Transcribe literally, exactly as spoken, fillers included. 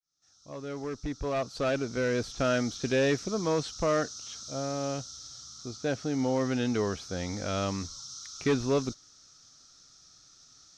Well, there were people outside at various times today. For the most part, uh, it was definitely more of an indoors thing. Um, kids love the